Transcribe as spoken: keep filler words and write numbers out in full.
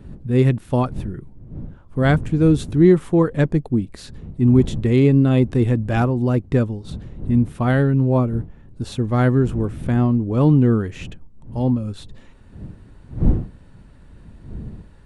they had fought through. For after those three or four epic weeks, in which day and night they had battled like devils, in fire and water, the survivors were found well nourished, almost,